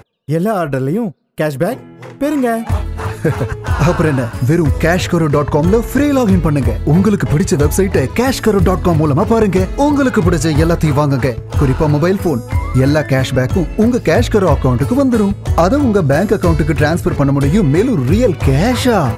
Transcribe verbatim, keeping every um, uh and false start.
எல்லா ஆர்டர்லயும் கேஷ்பேக் பெறுங்க. அப்புறம் என்ன, வெறும் cashkaro டாட் காம் ல ஃப்ரீ லாகின் பண்ணுங்க. உங்களுக்கு பிடிச்ச வெப்சைட்டை cashkaro டாட் காம் மூலமா பாருங்க. உங்களுக்கு பிடிச்ச எல்லாத்தையும் வாங்குங்க. குறிப்பா மொபைல் போன். எல்லா கேஷ்பேக்கும் உங்க cashkaro அக்கவுண்ட்டுக்கு வந்துரும். அதை உங்க பேங்க் அக்கவுண்ட்டுக்கு டிரான்ஸ்ஃபர் பண்ண முடியும். மேலும் ரியல் கேஷா